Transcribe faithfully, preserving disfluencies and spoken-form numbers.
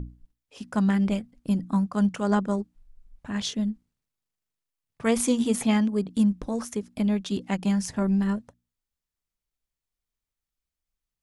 he commanded in uncontrollable passion, pressing his hand with impulsive energy against her mouth.